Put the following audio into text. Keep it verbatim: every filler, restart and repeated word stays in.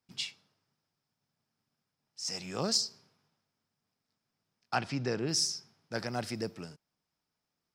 Serios? Ar fi de râs dacă n-ar fi de plâns.